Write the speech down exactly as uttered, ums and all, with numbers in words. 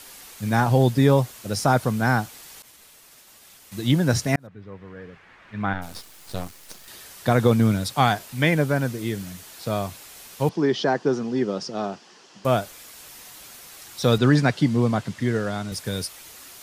in that whole deal. But aside from that, the, even the stand-up is overrated in my eyes. So, got to go Nunes. All right, main event of the evening. So, hopefully Shaq doesn't leave us. Uh, but, so the reason I keep moving my computer around is because